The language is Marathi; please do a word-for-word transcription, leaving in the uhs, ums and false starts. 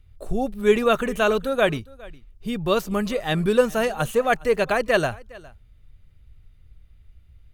खूप वेडीवाकडी चालवतोय गाडी. ही बस म्हणजे ॲम्ब्युलन्स आहे असे वाटतेय का काय त्याला?